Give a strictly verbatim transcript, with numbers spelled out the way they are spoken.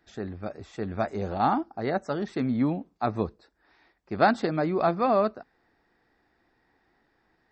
של, של וארא, היה צריך שהם יהיו אבות. כיוון שהם היו אבות,